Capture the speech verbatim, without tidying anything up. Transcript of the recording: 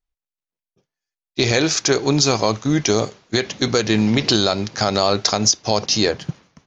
Die Hälfte unserer Güter wird über den Mittellandkanal transportiert.